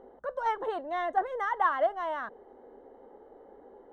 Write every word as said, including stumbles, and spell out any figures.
ก็ตัวเองผิดไงจะพี่น้าด่าได้ไงอ่ะ